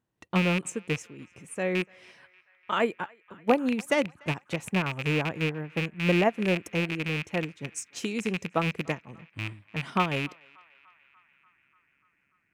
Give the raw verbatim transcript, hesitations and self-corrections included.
unanswered this week. So I, I when you said that just now, the idea of a malevolent alien intelligence choosing to bunker down Mm. and hide